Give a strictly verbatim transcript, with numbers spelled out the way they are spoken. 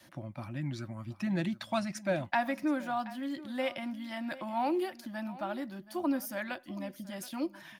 Pour en parler, nous avons invité, Nali, trois experts. Avec nous aujourd'hui, Lê Nguyen Oang, qui va nous parler de Tournesol, une application